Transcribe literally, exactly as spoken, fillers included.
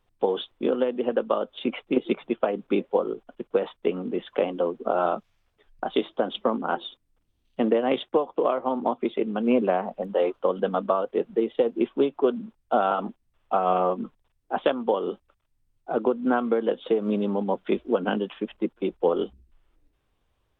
post, we already had about sixty, sixty-five people requesting this kind of uh, assistance from us. And then I spoke to our home office in Manila, and I told them about it. They said if we could um, um, assemble a good number, let's say a minimum of one hundred fifty people,